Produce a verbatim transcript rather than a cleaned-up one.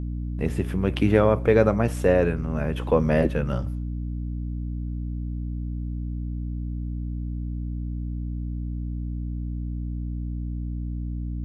Esse filme aqui já é uma pegada mais séria, não é de comédia, não.